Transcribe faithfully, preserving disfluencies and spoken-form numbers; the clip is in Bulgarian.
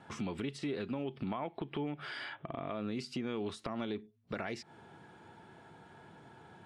в Маврици, едно от малкото а, наистина останали райски